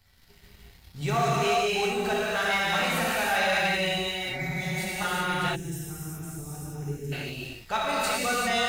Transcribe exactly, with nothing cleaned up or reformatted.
यह एक पूरी कल्पना है मणिशंकर आयोजित कपिल सिब्बल ने